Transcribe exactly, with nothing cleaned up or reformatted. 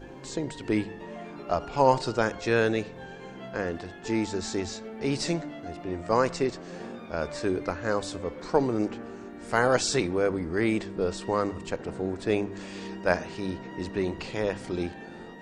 It seems to be a part of that journey, and Jesus is eating. He's been invited uh, to the house of a prominent Pharisee, where we read, verse one of chapter fourteen, that he is being carefully